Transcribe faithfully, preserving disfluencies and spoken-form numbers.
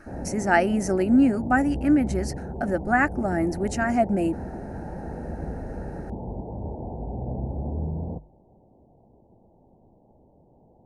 This I easily knew by the images of the black lines which I had made.